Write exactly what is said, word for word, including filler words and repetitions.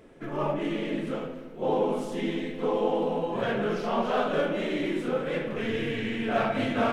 La mise aussitôt, elle changea de mise et prit la pina.